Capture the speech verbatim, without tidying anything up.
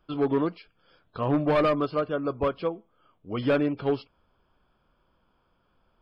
ወገኖች ካሁን በኋላ መስራት ያለባቸው ወያኔን ከውስጥ